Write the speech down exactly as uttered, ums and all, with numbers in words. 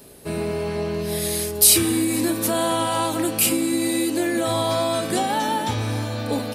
Tu ne parles qu'une langue.